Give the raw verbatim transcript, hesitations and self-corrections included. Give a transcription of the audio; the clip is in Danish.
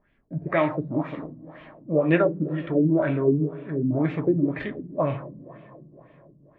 til gavn for samfundet. Og netop fordi droner er noget, mange forbinder med krig og